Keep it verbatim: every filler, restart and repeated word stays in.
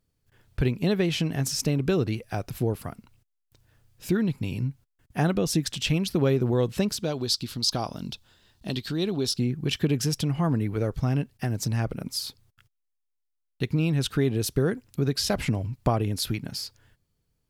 putting innovation and sustainability at the forefront. Through Nc'nean, Annabelle seeks to change the way the world thinks about whiskey from Scotland, and to create a whiskey which could exist in harmony with our planet and its inhabitants. Nc'nean has created a spirit with exceptional body and sweetness,